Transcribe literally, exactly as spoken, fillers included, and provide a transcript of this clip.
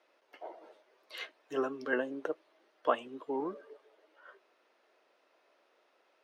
நிலம் விளைந்த பைங்கூழ்